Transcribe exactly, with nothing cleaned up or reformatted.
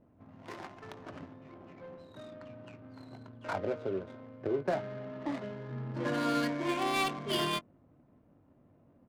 Abrazo, Dios. ¿Te gusta?